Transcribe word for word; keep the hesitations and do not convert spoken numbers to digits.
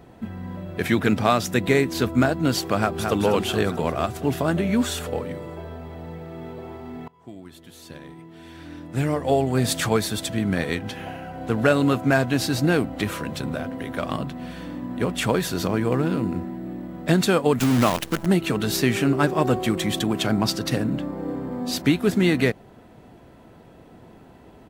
If you can pass the gates of madness, perhaps, perhaps the Lord Sheogorath will find a use for you. Who is to say? There are always choices to be made. The realm of madness is no different in that regard. Your choices are your own. Enter or do not, but make your decision. I've other duties to which I must attend. Speak with me again.